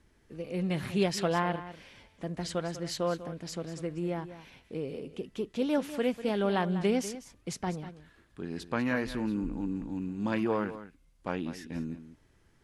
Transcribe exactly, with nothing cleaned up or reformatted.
de energía solar, tantas horas de sol, tantas horas de día. Eh, ¿qué, qué, ¿Qué le ofrece al holandés España? Pues España es un, un, un mayor país en